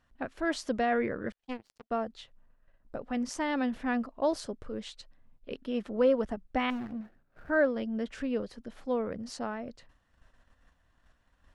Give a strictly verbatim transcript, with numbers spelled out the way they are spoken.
At first the barrier refused to budge, but when Sam and Frank also pushed, it gave way with a bang, hurling the trio to the floor inside.